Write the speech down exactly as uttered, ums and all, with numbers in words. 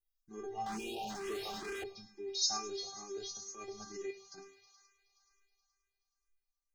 Normalment tothom pot impulsar les rodes de forma directa.